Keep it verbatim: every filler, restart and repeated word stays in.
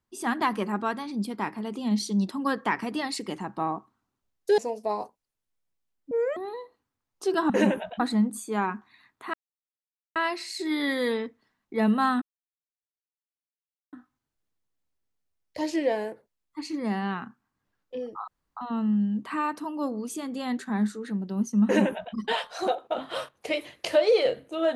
你想打给他包，但是你却打开了电视，你通过打开电视给他包。对，送包。嗯，这个好好神奇啊！他他是人吗？他是人。他是人啊。嗯嗯，他通过无线电传输什么东西吗？可以可以这么